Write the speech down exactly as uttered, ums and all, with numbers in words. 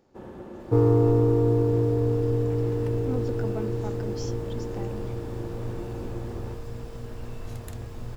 музыка bomfunk эм си фристайлер.